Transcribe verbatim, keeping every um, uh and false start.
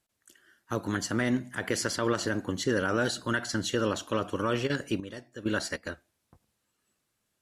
Al començament, aquestes aules eren considerades una extensió de l'Escola Torroja i Miret de Vila-seca.